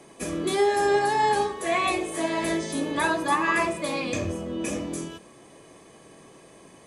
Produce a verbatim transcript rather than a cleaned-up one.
New faces, she knows the high stakes.